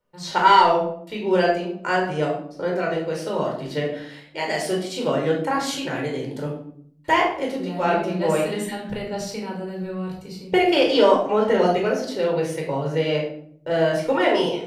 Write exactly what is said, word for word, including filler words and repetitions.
Ciao, figurati, addio, sono entrata in questo vortice e adesso ti ci voglio trascinare dentro. Te e tutti Come mai quanti i voglio tuoi. essere sempre trascinata dai tuoi vortici? Perché io molte volte quando succedono queste cose, uhm, siccome mi